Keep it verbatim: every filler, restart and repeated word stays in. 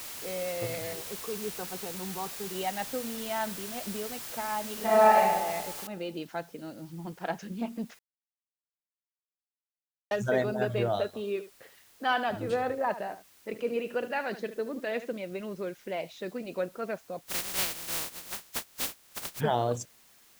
e, e quindi sto facendo un botto di anatomia, bime- biomeccanica e come vedi infatti non, non ho imparato niente al Sarei mai secondo arrivato. tentativo. No, no, ci sono arrivata perché mi ricordavo a un certo punto adesso mi è venuto il flash, quindi qualcosa sto No, s-